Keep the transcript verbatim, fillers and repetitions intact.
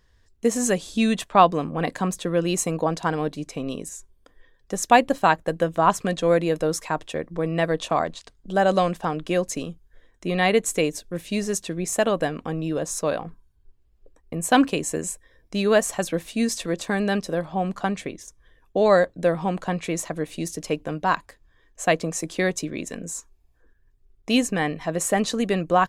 This is a huge problem when it comes to releasing Guantanamo detainees. Despite the fact that the vast majority of those captured were never charged, let alone found guilty, the United States refuses to resettle them on U S soil. In some cases, the U S has refused to return them to their home countries, or their home countries have refused to take them back, citing security reasons. These men have essentially been blackmailed